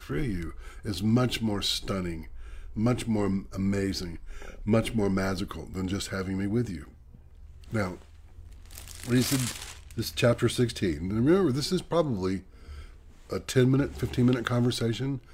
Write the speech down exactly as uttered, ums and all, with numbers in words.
for you is much more stunning, much more amazing, much more magical than just having me with you. Now, he said, this is chapter sixteen. And remember, this is probably a ten minute, fifteen minute conversation.